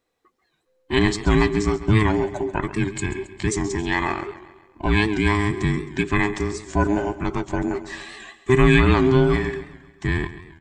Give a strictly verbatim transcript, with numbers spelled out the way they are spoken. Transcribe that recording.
En esta noticia pudiéramos compartir que, que se enseñara hoy en día de diferentes formas o plataformas, pero y hablando de, de